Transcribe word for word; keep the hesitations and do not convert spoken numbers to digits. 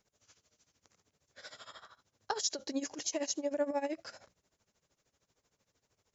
а что ты не включаешь мне вороваек?